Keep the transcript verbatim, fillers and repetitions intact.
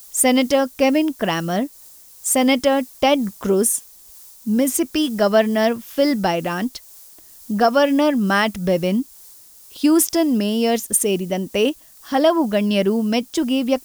Senator Kevin Cramer, senator Ted ಕ್ರುಜ್, ಮಿಸಿಪಿ governor fill Bryant, governor mat Bevin, Houston mayors ಸೇರಿದಂತೆ ಹಲವು ಗಣ್ಯರು ಮೆಚ್ಚುಗೆ ವ್ಯಕ್ತಪಡಿಸಿದ್ದಾರೆ.